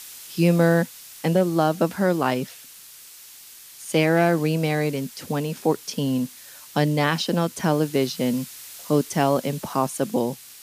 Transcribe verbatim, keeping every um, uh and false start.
humor, and the love of her life. Sarah remarried in twenty fourteen on national television Hotel Impossible